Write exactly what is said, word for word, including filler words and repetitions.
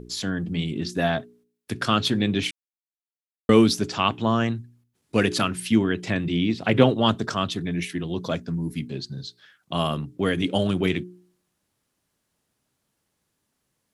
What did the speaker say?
concerned me is that the concert industry grows the top line, but it's on fewer attendees. I don't want the concert industry to look like the movie business, um, where the only way to